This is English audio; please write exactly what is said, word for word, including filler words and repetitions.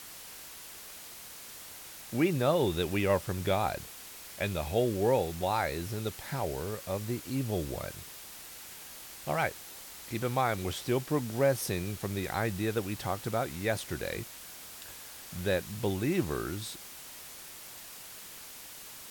We know that we are from God, and the whole world lies in the power of the evil one. All right, keep in mind, we're still progressing from the idea that we talked about yesterday, that believers